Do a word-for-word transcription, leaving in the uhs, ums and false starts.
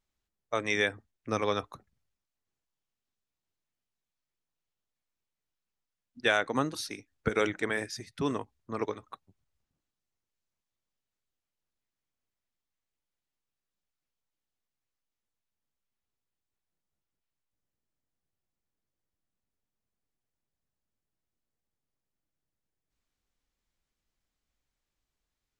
No, ni idea, no lo conozco. Ya, Comando sí, pero el que me decís tú no, no lo conozco.